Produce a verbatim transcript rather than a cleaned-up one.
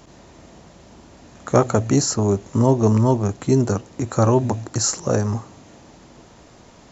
как описывают много много киндер и коробок из слайма